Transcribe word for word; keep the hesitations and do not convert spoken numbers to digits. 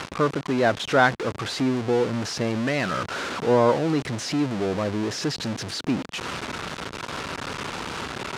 perfectly abstract or perceivable in the same manner, or are only conceivable by the assistance of speech.